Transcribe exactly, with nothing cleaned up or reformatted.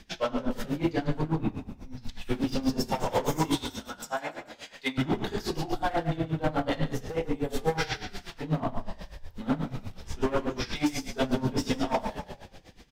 Weil man verliert ja eine Volumen. Ich würde nicht sagen, das ist aber automatisch anzeigen. Den Blut kriegst du nur rein, wenn du dann am Ende des Tages wieder vorstellst. Genau. Ja? So, du stehst die dann so ein bisschen auf.